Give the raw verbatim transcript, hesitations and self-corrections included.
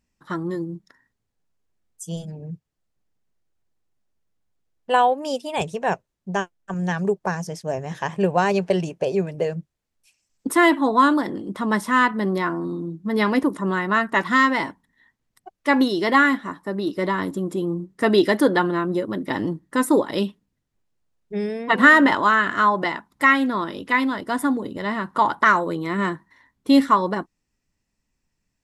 ครั้งหนึ่งจริงแล้วมีที่ไหนที่แบบดำน้ำดูปลาสวยๆไหมคะหรือว่ายังเป็นหลีเป๊ะอยู่เหมือนเดิมใช่เพราะว่าเหมือนธรรมชาติมันยังมันยังไม่ถูกทำลายมากแต่ถ้าแบบกระบี่ก็ได้ค่ะกระบี่ก็ได้จริงๆกระบี่ก็จุดดำน้ำเยอะเหมือนกันก็สวยอืแต่ถ้าแบบมว่าเอาแบบใกล้หน่อยใกล้หน่อยก็สมุยก็ได้ค่ะเกาะเต่าอย่างเงี้ยค่ะที่เขาแบบ